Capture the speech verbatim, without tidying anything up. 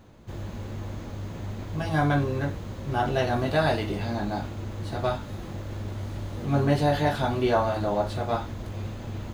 ไม่งั้นมันนัดอะไรกันไม่ได้เลยดิถ้างั้นอ่ะใช่ปะมันไม่ใช่แค่ครั้งเดียวไงโรสใช่ปะ